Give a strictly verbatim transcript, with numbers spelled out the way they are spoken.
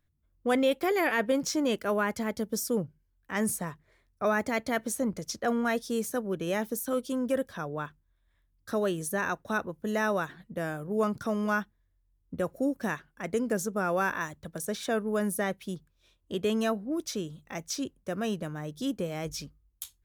Wanne kalar abinci ne ƙawata ta fi so? Amsa: ƙawata ta fi son ta ci ɗan wake saboda ya fi sauƙin girkawa. Kawai za a kwaɓa fulawa da ruwan kanwa da kuka a dinga zubawa a tafasasshen ruwan zafi. Idan ya huce a ci da mai da magi da yaji.